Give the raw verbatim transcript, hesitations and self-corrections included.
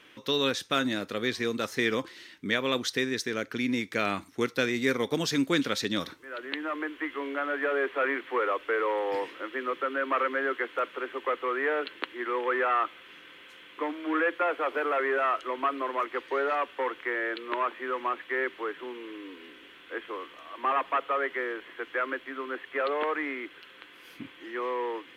toda España a través de Onda Cero. Me habla usted desde la clínica Puerta de Hierro. ¿Cómo se encuentra, señor? Mira, divinamente y con ganas ya de salir fuera, pero, en fin, no tendré más remedio que estar tres o cuatro días y luego ya con muletas hacer la vida lo más normal que pueda, porque no ha sido más que, pues, un... eso, mala pata de que se te ha metido un esquiador y... y yo